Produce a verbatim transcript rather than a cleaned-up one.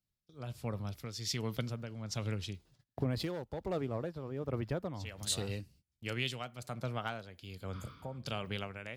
les formes, però sí, sí, ho he pensat de començar a fer-ho així. Coneixíeu el poble Vilablareix? L'havíeu trepitjat o no? Sí, home, clar. Sí. Jo havia jugat bastantes vegades aquí contra, contra el Vilablareix.